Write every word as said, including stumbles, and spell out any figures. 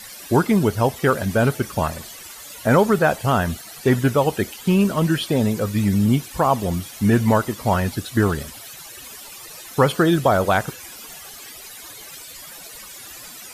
working with healthcare and benefit clients. And over that time, they've developed a keen understanding of the unique problems mid-market clients experience. Frustrated by a lack of